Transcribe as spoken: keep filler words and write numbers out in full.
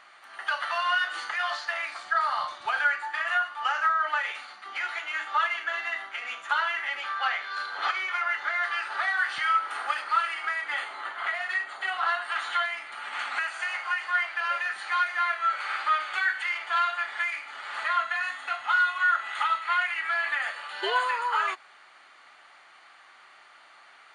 The bond still stays strong. Whether it's denim, leather, or lace, you can use Mighty Mended anytime, any place. We even repaired this parachute with Mighty Mended, and it still has the strength to safely bring down this skydiver from thirteen thousand feet. Now that's the power of Mighty Mended.